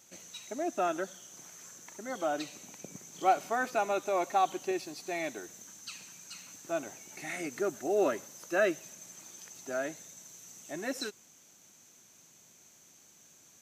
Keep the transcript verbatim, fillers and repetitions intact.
Come here, Thunder. Come here, buddy. Right, first I'm going to throw a competition standard. Thunder. Okay, good boy. Stay. Stay. And this is